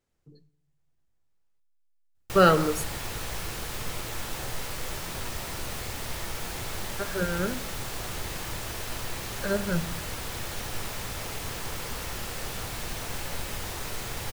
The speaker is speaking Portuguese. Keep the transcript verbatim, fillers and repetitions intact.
Vamos. Aham, aham.